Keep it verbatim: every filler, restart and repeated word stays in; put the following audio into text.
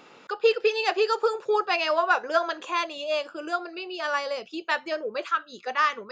ก็พี่ ก็พี่นี่ไง พี่ก็เพิ่งพูดไปไงว่าแบบเรื่องมันแค่นี้เอง คือเรื่องมันไม่มีอะไรเลยอะพี่ แป๊บเดียวหนูไม่ทำอีกก็ได้ หนูไม่